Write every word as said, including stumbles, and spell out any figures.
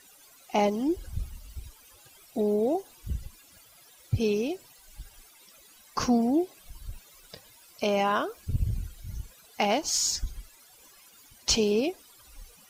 N O P Q R S T